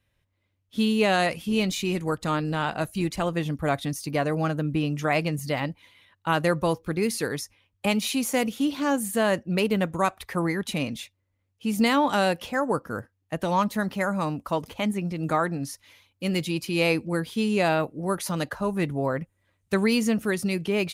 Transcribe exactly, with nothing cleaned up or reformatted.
He uh, he and she had worked on uh, a few television productions together, one of them being Dragon's Den. Uh, they're both producers. And she said he has uh, made an abrupt career change. He's now a care worker at the long-term care home called Kensington Gardens in the G T A, where he uh, works on the COVID ward. The reason for his new gig,